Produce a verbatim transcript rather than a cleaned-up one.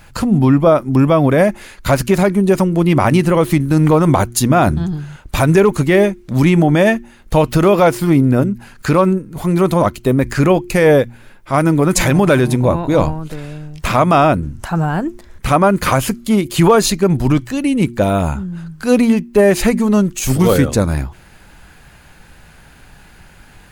큰 물바, 물방울에 가습기 살균제 성분이 많이 들어갈 수 있는 거는 맞지만 음. 반대로 그게 우리 몸에 더 들어갈 수 있는 그런 확률은 더 낮기 때문에 그렇게 하는 거는 잘못 알려진 것 같고요. 어, 어, 네. 다만 다만 다만 가습기 기와식은 물을 끓이니까 음. 끓일 때 세균은 죽을 죽어요. 수 있잖아요.